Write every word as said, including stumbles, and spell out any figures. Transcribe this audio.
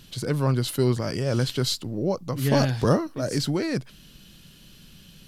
just everyone just feels like, yeah, let's just, what the yeah. fuck, bro? Like, it's, it's weird.